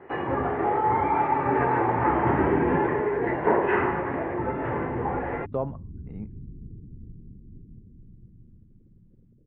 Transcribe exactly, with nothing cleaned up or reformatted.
Toma.